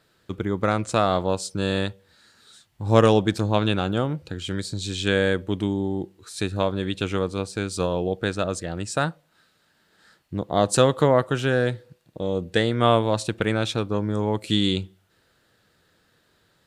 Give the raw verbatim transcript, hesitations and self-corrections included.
dobrý obranca a vlastne horelo by to hlavne na ňom, takže myslím si, že budú chcieť hlavne vyťažovať zase z Lópeza a z Giannisa. No a celkovo akože Dame vlastne prináša do Milwaukee